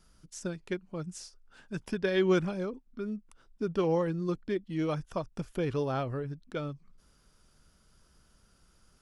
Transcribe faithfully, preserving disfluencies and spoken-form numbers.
second once. And today when I opened the door and looked at you, I thought the fatal hour had come.